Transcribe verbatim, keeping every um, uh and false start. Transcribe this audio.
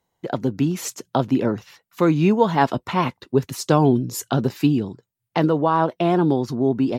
of the beasts of the earth. For you will have a pact with the stones of the field, and the wild animals will be